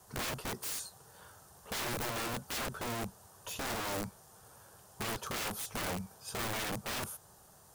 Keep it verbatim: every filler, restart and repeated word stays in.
Blankets, played on an open tuning on a twelve string, so they were both